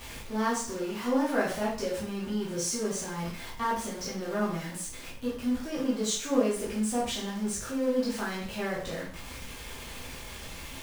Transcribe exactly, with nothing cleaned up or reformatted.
Lastly, however effective may be the suicide absent in the romance, it completely destroys the conception of his clearly defined character.